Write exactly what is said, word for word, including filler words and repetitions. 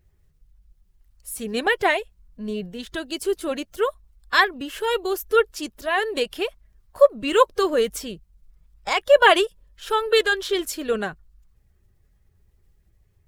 সিনেমাটায় নির্দিষ্ট কিছু চরিত্র আর বিষয়বস্তুর চিত্রায়ণ দেখে খুব বিরক্ত হয়েছি। একেবারেই সংবেদনশীল ছিল না।